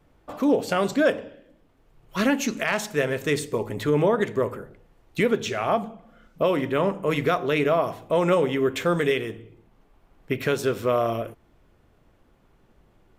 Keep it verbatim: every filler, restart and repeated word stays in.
Cool, sounds good. Why don't you ask them if they've spoken to a mortgage broker? Do you have a job? Oh, you don't? Oh, you got laid off. Oh no, you were terminated because of uh,